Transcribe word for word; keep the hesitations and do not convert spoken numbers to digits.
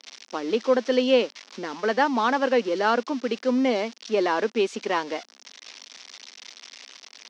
பள்ளிக்கூடத்திலேயே நம்மளதான் மாணவர்கள் எல்லாருக்கும் பிடிக்கும்னு எல்லாரும் பேசிக்கிறாங்க.